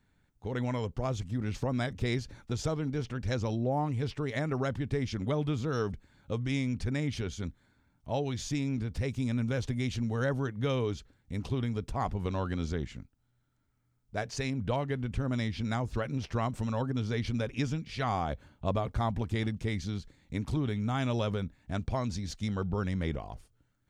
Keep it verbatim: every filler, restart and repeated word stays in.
Quoting one of the prosecutors from that case, the Southern District has a long history and a reputation, well-deserved, of being tenacious and always seeing to taking an investigation wherever it goes, including the top of an organization. That same dogged determination now threatens Trump from an organization that isn't shy about complicated cases, including nine eleven and Ponzi schemer Bernie Madoff.